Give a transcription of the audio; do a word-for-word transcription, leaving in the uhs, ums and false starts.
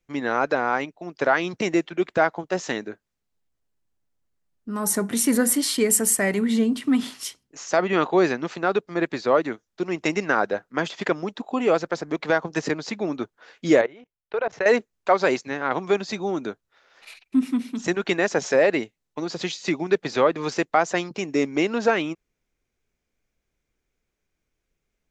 determinada a encontrar e entender tudo o que está acontecendo. Nossa, eu preciso assistir essa série urgentemente. Sabe de uma coisa? No final do primeiro episódio, tu não entende nada, mas tu fica muito curiosa para saber o que vai acontecer no segundo. E aí, toda a série causa isso, né? Ah, vamos ver no segundo. Sendo que nessa série, quando você assiste o segundo episódio, você passa a entender menos ainda